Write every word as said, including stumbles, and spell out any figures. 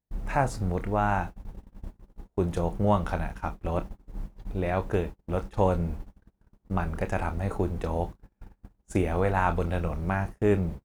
ถ้าสมมุติว่าคุณโจ๊กง่วงขณะขับรถแล้วเกิดรถชนมันก็จะทำให้คุณโจ๊กเสียเวลาบนถนนมากขึ้น